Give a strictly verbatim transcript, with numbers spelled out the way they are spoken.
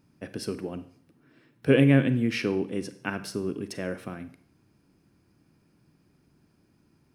Episode one. Putting out a new show is absolutely terrifying.